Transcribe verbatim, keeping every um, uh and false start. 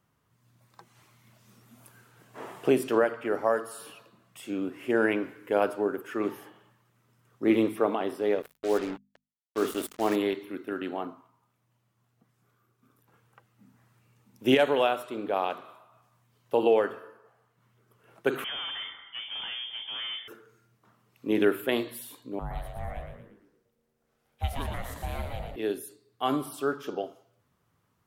Please direct your hearts to hearing God's word of truth, reading from Isaiah forty, verses twenty-eight through thirty-one. The everlasting God, the Lord, the Christ, neither faints nor is unsearchable,